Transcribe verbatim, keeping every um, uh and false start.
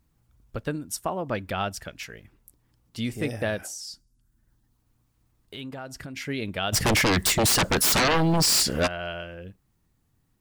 but then it's followed by God's Country. Do you think yeah. that's in God's Country and God's Country are two separate songs? Uh,